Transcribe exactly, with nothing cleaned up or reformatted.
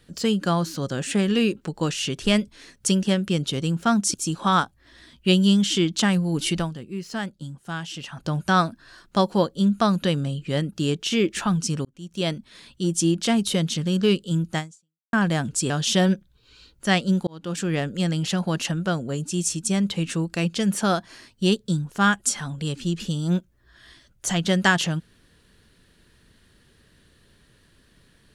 最高所得税率不过十天，今天便决定放弃计划。原因是债务驱动的预算引发市场动荡，包括英镑对美元跌至创纪录低点，以及债券殖利率因担心大量飙升。在英国多数人面临生活成本危机期间推出该政策，也引发强烈批评。财政大臣